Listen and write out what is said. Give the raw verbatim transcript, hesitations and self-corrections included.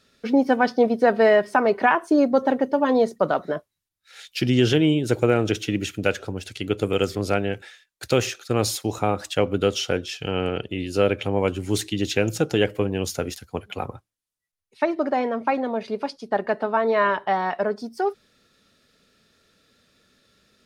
różnicę właśnie widzę w, w samej kreacji, bo targetowanie jest podobne. Czyli jeżeli, zakładając, że chcielibyśmy dać komuś takie gotowe rozwiązanie, ktoś, kto nas słucha, chciałby dotrzeć i zareklamować wózki dziecięce, to jak powinien ustawić taką reklamę? Facebook daje nam fajne możliwości targetowania rodziców.